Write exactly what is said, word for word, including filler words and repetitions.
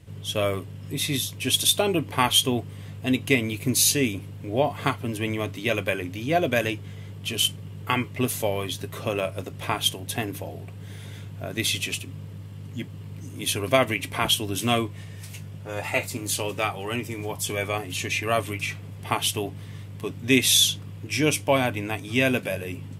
So this is just a standard pastel, and again you can see what happens when you add the yellow belly. The yellow belly just amplifies the colour of the pastel tenfold. Uh, this is just your, your sort of average pastel. There's no uh, het inside that or anything whatsoever. It's just your average pastel. But this, just by adding that yellow belly,